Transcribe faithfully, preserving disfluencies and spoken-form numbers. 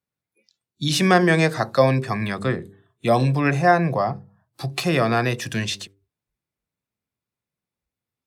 이십만 명에 가까운 병력을 영불 해안과 북해 연안에 주둔시킵니다.